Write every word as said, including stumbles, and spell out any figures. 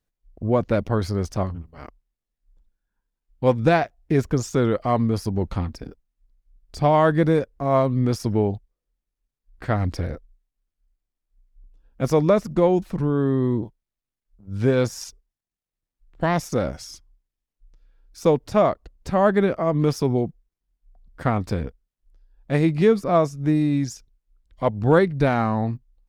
what that person is talking about. Well, that is considered unmissable content. Targeted, unmissable content. And so let's go through this process. So Tuck, targeted, unmissable content. And he gives us these, a breakdown